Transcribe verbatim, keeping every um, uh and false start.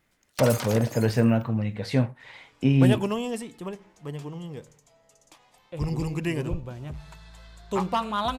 para poder establecer una comunicación. Banyak Y gunungnya nggak sih? Coba lihat, banyak gunungnya nggak? Eh, Gunung-gunung gede nggak tuh? gunung banyak. Tumpang Malang